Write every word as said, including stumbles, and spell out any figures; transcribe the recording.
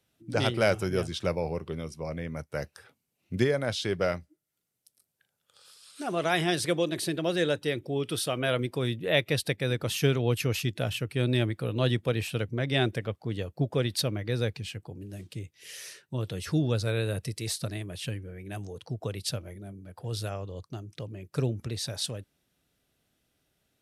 De hát igen, lehet, hogy igen. az is le van horgonyozva a németek dé en es-ébe. Nem, a Reinheitsgebotnak szerintem azért lett ilyen kultusza, mert amikor elkezdtek ezek a sörolcsósítások jönni, amikor a nagyipari sörök megjelentek, akkor ugye a kukorica, meg ezek, és akkor mindenki volt, hogy hú, az eredeti tiszta német sörben még nem volt kukorica, meg nem, meg hozzáadott, nem tudom én, krumpliszesz, vagy